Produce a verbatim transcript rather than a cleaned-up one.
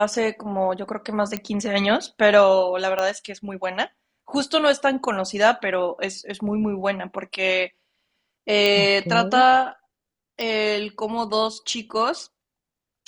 hace como yo creo que más de quince años, pero la verdad es que es muy buena. Justo no es tan conocida, pero es, es muy muy buena porque eh, Ok. trata el cómo dos chicos